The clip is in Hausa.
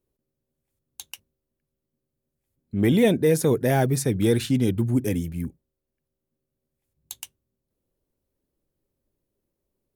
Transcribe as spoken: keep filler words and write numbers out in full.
Miliyan ɗaya sau ɗaya bisa biyar shi ne dubu ɗari biyu.